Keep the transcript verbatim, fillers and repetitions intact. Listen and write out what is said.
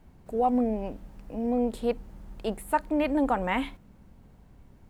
กูว่ามึงมึงคิดอีกสักนิดนึงก่อนไหม